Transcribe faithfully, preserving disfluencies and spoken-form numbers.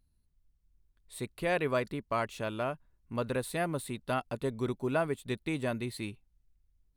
ਸਿੱਖਿਆ ਰਵਾਇਤੀ ਪਾਠਸ਼ਾਲਾ, ਮਦਰੱਸਿਆਂ ਮਸੀਤਾਂ ਅਤੇ ਗੁਰੂਕੁਲਾਂ ਵਿੱਚ ਦਿੱਤੀ ਜਾਂਦੀ ਸੀ।